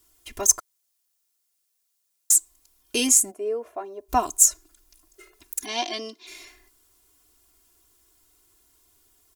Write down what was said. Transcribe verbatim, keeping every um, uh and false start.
Je podcast is deel van je pad. Hè? En